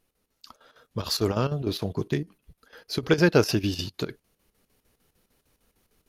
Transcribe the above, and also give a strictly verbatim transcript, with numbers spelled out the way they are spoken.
Marcelin, de son côté, se plaisait à ces visites.